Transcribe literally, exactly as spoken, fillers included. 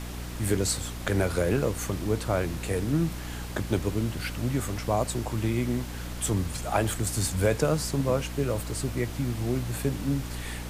wie wir das generell von Urteilen kennen. Es gibt eine berühmte Studie von Schwarz und Kollegen zum Einfluss des Wetters zum Beispiel auf das subjektive Wohlbefinden.